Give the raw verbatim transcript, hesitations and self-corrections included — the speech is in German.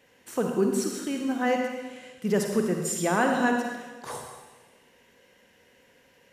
von Unzufriedenheit, die das Potenzial hat,